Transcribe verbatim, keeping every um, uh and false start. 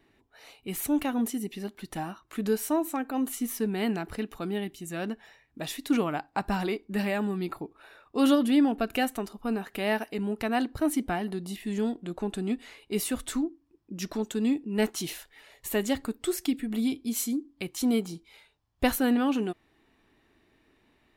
Et cent quarante-six épisodes plus tard, plus de cent cinquante-six semaines après le premier épisode, bah je suis toujours là, à parler derrière mon micro. Aujourd'hui, mon podcast Entrepreneur Care est mon canal principal de diffusion de contenu et surtout du contenu natif. C'est-à-dire que tout ce qui est publié ici est inédit. Personnellement, je ne